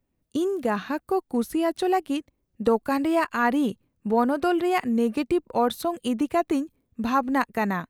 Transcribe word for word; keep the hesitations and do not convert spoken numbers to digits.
ᱤᱧ ᱜᱟᱦᱟᱠ ᱠᱚ ᱠᱩᱥᱤ ᱟᱪᱚ ᱞᱟᱹᱜᱤᱫ ᱫᱳᱠᱟᱱ ᱨᱮᱭᱟᱜ ᱟᱹᱨᱤ ᱵᱚᱱᱚᱫᱚᱞ ᱨᱮᱭᱟᱜ ᱱᱮᱜᱮᱴᱤᱵᱷ ᱚᱨᱥᱚᱝ ᱤᱫᱤ ᱠᱟᱛᱮᱧ ᱵᱷᱟᱵᱽᱱᱟᱜ ᱠᱟᱱᱟ ᱾